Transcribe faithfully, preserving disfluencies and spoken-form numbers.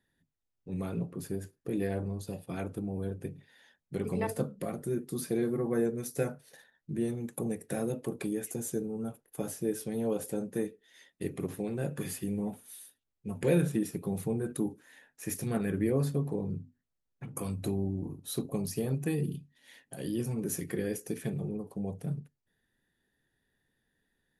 Humano, pues es pelear, ¿no? Zafarte, moverte. Pero Sí, como claro. esta parte de tu cerebro, vaya, no está bien conectada porque ya estás en una fase de sueño bastante eh, profunda, pues si no, no puedes y se confunde tu sistema nervioso con, con tu subconsciente y ahí es donde se crea este fenómeno como tal.